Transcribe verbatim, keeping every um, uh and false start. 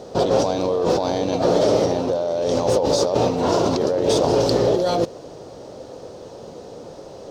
keep playing the way we're playing and, and uh, you know, focus up and, and get ready. So.